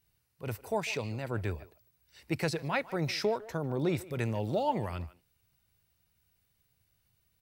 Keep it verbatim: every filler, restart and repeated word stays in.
But of course you'll never do it, because it might bring short-term relief, but in the long run,